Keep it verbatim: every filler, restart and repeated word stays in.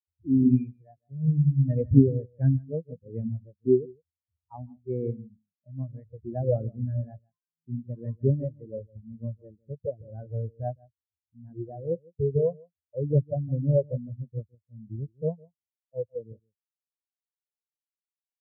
y tras un merecido descanso, que podríamos decir, aunque hemos recopilado algunas de las intervenciones de los amigos del C E P E a lo largo de estas Navidades, pero hoy ya están de nuevo con nosotros en directo o por